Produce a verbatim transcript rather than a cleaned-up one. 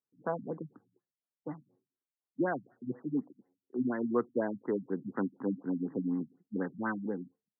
Some other- Yeah. Yeah, the student, you know, I looked at it, the different students and everything that I've learned with.